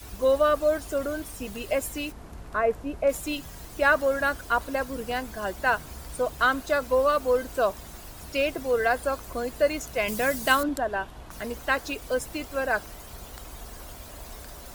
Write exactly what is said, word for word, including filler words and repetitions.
Goa board सोडून CBSE, ICSE त्या बोर्डाक आपल्या भुरग्यांक घालता सो आमच्या गोवा बोर्डचो स्टेट बोर्डाचो खंय तरी स्टँडर्ड डावन जाला आनी ताची अस्तित्व राख